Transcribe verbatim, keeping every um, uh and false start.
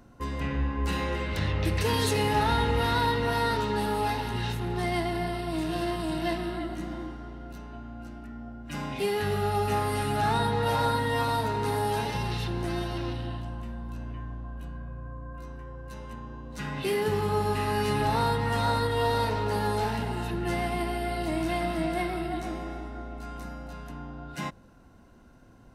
Because you run, run, run away from me. You run, run, run away from me. You run, run, run away from me.